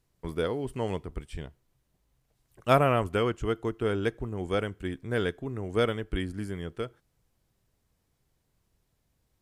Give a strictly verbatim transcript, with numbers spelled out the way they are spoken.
дело, основната причина. Аарон Рамсдейл е човек, който е леко неуверен при... Не леко, неуверен е при излизанията